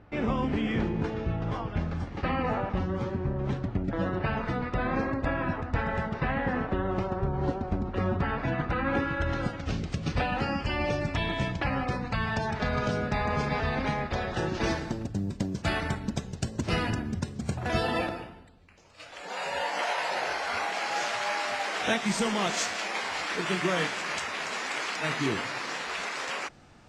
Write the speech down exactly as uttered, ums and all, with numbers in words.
Home to you. Thank you so much. It's been great. Thank you.